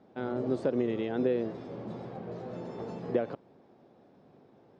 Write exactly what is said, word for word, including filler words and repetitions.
Nos terminarían de, de acabar.